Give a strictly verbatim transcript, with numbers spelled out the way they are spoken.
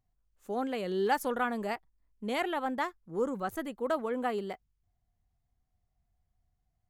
போன்ல எல்லாம் சொல்றானுங்க, நேர்ல வந்தா ஒரு வசதி கூட ஒழுங்கா இல்ல.